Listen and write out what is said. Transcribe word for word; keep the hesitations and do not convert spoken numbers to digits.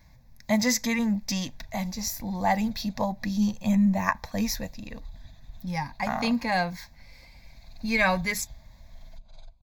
and just getting deep and just letting people be in that place with you. Yeah, I um, think of, you know, this